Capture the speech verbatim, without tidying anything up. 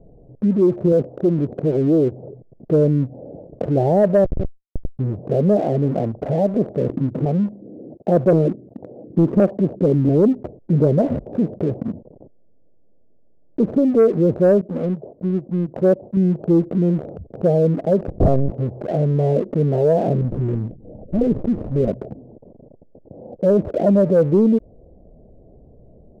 إذا كان الكريات كان klar die Sonne einen am Tage stechen kann, aber wie praktisch der Mond in der Nacht zu stechen. Ich finde, wir sollten uns diesen kurzen Segment sein Altbahnhof einmal genauer ansehen. Er ist es wert. Er ist einer der wenigen